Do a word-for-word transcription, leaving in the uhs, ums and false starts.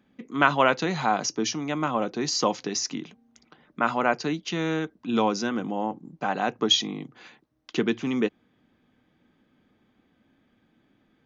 مهارت‌هایی هست بهشون میگن مهارت‌های سافت اسکیل، مهارت‌هایی که لازمه ما بلد باشیم که بتونیم به